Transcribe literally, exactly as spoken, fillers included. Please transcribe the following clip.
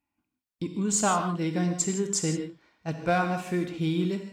I udsagnet ligger en tillid til, at børn er født hele